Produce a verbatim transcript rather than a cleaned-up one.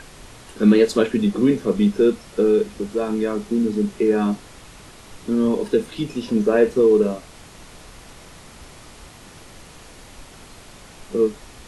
Wenn man jetzt zum Beispiel die Grünen verbietet, äh, ich würde sagen, ja, Grüne sind eher äh, auf der friedlichen Seite oder äh,